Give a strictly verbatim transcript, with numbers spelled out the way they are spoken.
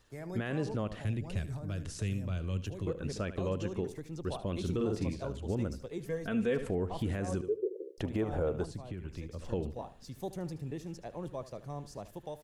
Man is not handicapped by the same biological and psychological responsibilities as woman, and therefore he has the to give her the security of home. See full terms and conditions at ownersbox dot com slash football.